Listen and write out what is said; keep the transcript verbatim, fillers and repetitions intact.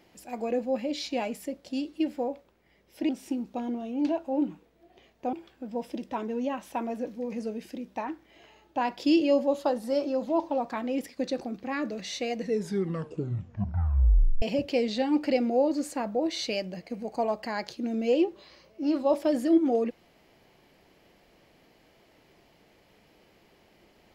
Agora eu vou rechear isso aqui e vou fritar se em pano ainda ou não. Então, eu vou fritar meu iaçá, mas eu vou resolver fritar. Tá aqui e eu vou fazer, e eu vou colocar neles que eu tinha comprado, ó, cheddar. É requeijão cremoso sabor cheddar, que eu vou colocar aqui no meio e vou fazer um molho.